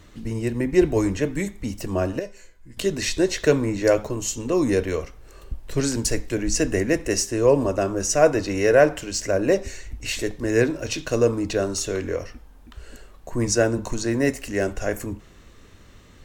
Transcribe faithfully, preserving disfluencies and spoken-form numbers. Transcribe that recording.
iki bin yirmi bir boyunca büyük bir ihtimalle ülke dışına çıkamayacağı konusunda uyarıyor. Turizm sektörü ise devlet desteği olmadan ve sadece yerel turistlerle işletmelerin açık kalamayacağını söylüyor. Queensland'ın kuzeyini etkileyen tayfun